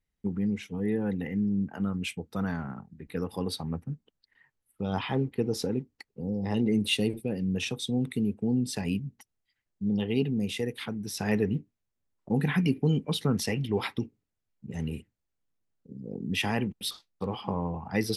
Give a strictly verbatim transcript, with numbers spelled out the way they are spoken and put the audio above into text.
وبينه شوية، لأن أنا مش مقتنع بكده خالص عامة. فحال كده أسألك، آه، هل أنت شايفة إن الشخص ممكن يكون سعيد من غير ما يشارك حد السعادة دي؟ أو ممكن حد يكون أصلا سعيد لوحده؟ يعني مش عارف بصراحة، عايز